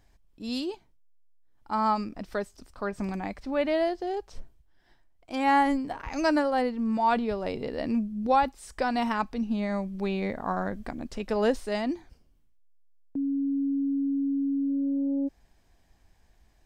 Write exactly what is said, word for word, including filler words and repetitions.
E. Um, at first, of course, I'm going to activate it. And I'm going to let it modulate it. And what's going to happen here, we are going to take a listen.